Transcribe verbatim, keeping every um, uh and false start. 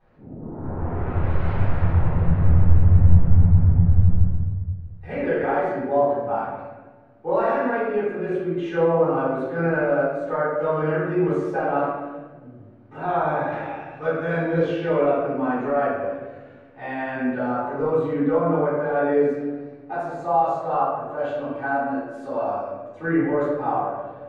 Hey there guys, and welcome back. Well, I had an idea for this week's show and I was gonna start filming, everything was set up, uh, but then this showed up in my driveway. And uh, for those of you who don't know what that is, that's a SawStop professional cabinet, uh, three horsepower.